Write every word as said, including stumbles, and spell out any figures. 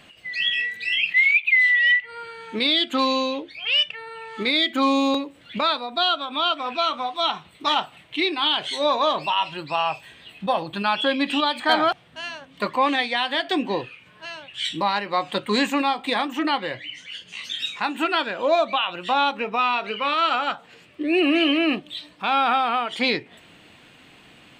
মিঠু মিঠু বাবা বাবা বাবা বাবা বাह वाह की नाच ओ ओ बाप रे बाप बहुत नाचो मिठू आजकल। तो कौन है याद है तुमको? बारे बाप तो तू ही सुनाओ कि हम सुनावे? हम सुनावे? ओ बाप रे बाप रे बाप रे बाप। हाँ हाँ हाँ ठीक।